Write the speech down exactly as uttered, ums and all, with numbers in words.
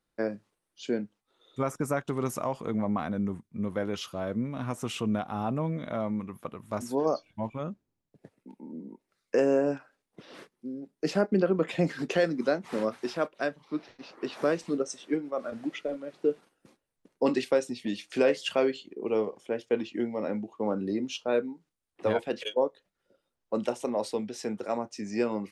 Äh, schön. Du hast gesagt, du würdest auch irgendwann mal eine no Novelle schreiben. Hast du schon eine Ahnung, ähm, was für eine Genre? Äh, ich habe mir darüber kein, keine Gedanken gemacht. Ich habe einfach wirklich, ich weiß nur, dass ich irgendwann ein Buch schreiben möchte und ich weiß nicht wie. Ich, vielleicht schreibe ich oder vielleicht werde ich irgendwann ein Buch über mein Leben schreiben. Darauf ja. hätte ich Bock. Und das dann auch so ein bisschen dramatisieren und